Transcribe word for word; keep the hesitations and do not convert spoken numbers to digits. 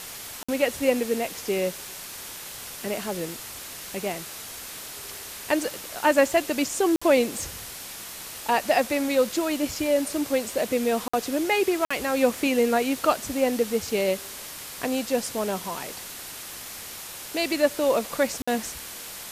And we get to the end of the next year, and it hasn't, again. And as I said, there'll be some points uh, that have been real joy this year and some points that have been real hardship. And maybe right now you're feeling like you've got to the end of this year and you just want to hide. Maybe the thought of Christmas